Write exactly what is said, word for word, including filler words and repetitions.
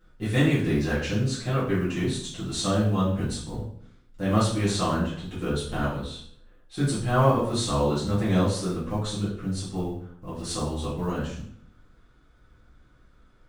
If any of these actions cannot be reduced to the same one principle, they must be assigned to diverse powers, since a power of the soul is nothing else than the proximate principle of the soul's operation.